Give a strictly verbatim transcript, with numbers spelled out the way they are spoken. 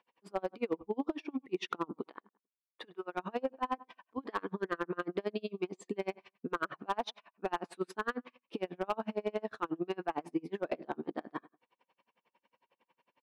آزادی و حقوقشون پیشگام بودن. تو دوره‌های بعد بودن هنرمندانی مثل مهوش و سوسن که راه خانم وزیری رو ادامه دادن.